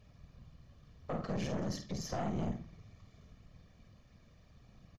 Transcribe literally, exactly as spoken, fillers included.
покажи расписание